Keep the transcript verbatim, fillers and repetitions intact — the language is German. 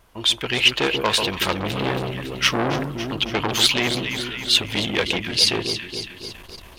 Erfahrungsberichte aus dem Familien-, Schul- und Berufsleben sowie Ergebnisse